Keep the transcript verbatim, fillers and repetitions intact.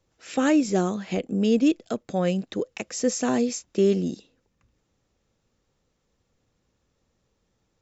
Faizal had made it a point to exercise daily.